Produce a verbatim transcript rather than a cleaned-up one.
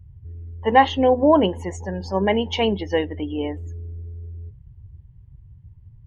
The national warning system saw many changes over the years.